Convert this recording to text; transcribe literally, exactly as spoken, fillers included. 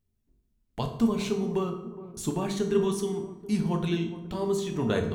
പത്ത് വർഷം മുമ്പ് സുഭാഷ് ചന്ദ്രബോസും ഈ ഹോട്ടലിൽ താമസിച്ചിട്ടുണ്ടായിരുന്നോ?